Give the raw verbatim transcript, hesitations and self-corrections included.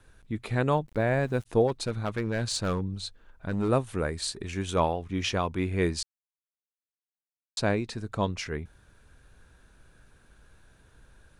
You cannot bear the thoughts of having their Solmes, and Lovelace is resolved you shall be his. Say to the contrary.